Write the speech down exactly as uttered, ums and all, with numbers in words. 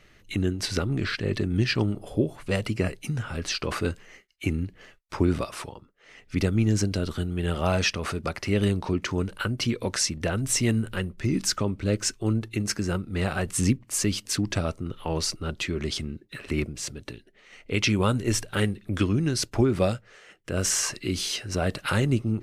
innen zusammengestellte Mischung hochwertiger Inhaltsstoffe in Pulverform. Vitamine sind da drin, Mineralstoffe, Bakterienkulturen, Antioxidantien, ein Pilzkomplex und insgesamt mehr als siebzig Zutaten aus natürlichen Lebensmitteln. A G eins ist ein grünes Pulver, das ich seit einigen